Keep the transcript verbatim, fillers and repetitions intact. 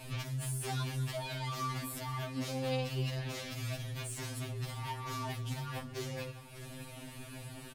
Something inside me, something that I can't breathe.